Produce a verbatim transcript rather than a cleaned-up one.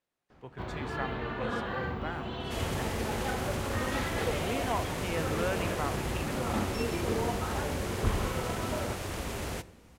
Book of Two Samuel is all about. We're not here learning about the kingdom of God.